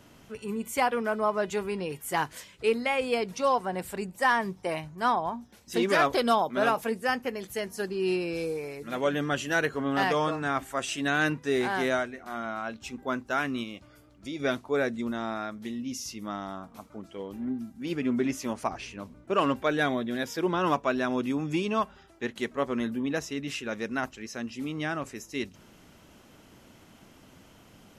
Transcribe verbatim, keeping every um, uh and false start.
iniziare una nuova giovinezza. E lei è giovane, frizzante, no? Sì, frizzante la, no, però la, frizzante nel senso di... Me la voglio immaginare come una ecco. donna affascinante ah. che a, a cinquanta anni vive ancora di una bellissima, appunto, vive di un bellissimo fascino. Però non parliamo di un essere umano, ma parliamo di un vino, perché proprio nel duemilasedici la Vernaccia di San Gimignano festeggia